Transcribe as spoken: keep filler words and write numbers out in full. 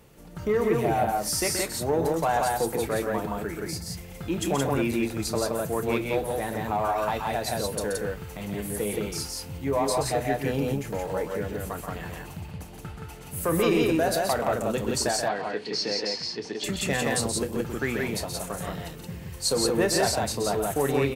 Here we have six world-class Focusrite mic priests. Each one of these we select forty-eight volt Phantom Power high-pass filter and your fades. You also have your gain control right here in the front panel. For me, the best part about the Liquid Sapphire fifty-six is the two channels of liquid preamps on the front end. So with this, I can select forty-eight